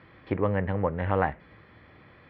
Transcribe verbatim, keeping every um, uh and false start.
คิดว่าเงินทั้งหมดเนี่ยเท่าไหร่